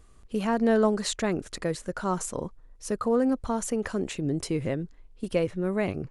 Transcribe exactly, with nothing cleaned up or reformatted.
He had no longer strength to go to the castle, so calling a passing countryman to him, he gave him a ring.